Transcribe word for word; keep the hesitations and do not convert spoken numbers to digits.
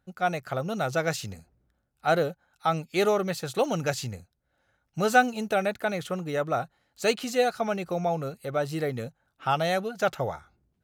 Connect खालामनो नाजागासिनो, आरो आं एरर मेसेजल' मोनगासिनो। मोजां इन्टारनेट कानेक्सन गैयाब्ला जायखिजाया खामानिखौ मावनो एबा जिरायनो हानायाबो जाथावा।